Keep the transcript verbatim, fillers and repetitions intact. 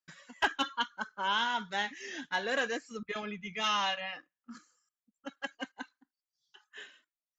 Ah, beh, allora adesso dobbiamo litigare.